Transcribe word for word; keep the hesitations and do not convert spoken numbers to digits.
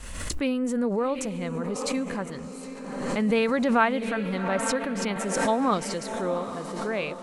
beings in the world to him were his two cousins, and they were divided from him by circumstances almost as cruel as the grave.